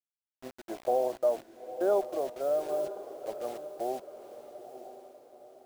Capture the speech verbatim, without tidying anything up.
Tudo de bom, tá? O seu programa, programa de pouco.